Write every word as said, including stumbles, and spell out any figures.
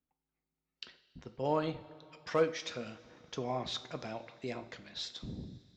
The boy approached her to ask about the alchemist.